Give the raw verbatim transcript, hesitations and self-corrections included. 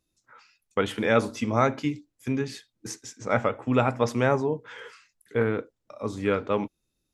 Weil ich bin eher so Team Haki, finde ich. Es, es ist einfach cooler, hat was mehr so. Äh, also ja, da